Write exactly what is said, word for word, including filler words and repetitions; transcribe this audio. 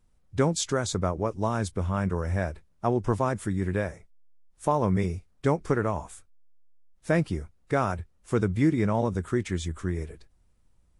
Don't stress about what lies behind or ahead, I will provide for you today. Follow me, don't put it off. Thank you, God, for the beauty in all of the creatures you created.